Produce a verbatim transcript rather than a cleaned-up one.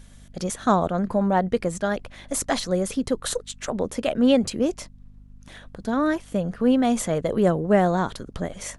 It is hard on Comrade Bickersdyke, especially as he took such trouble to get me into it. But I think we may say that we are well out of the place.